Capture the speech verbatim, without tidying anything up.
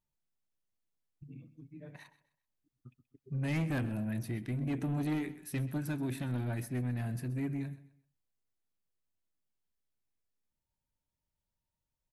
नहीं कर रहा मैं चीटिंग, ये तो मुझे सिंपल सा क्वेश्चन लगा इसलिए मैंने आंसर दे दिया।